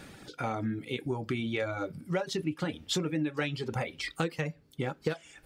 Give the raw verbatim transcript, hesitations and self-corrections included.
Um, it will be uh, relatively clean, sort of in the range of the page. Okay. Yeah. Yeah.